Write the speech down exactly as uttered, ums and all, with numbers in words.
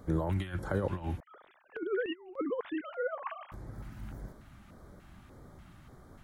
元朗嘅體育路。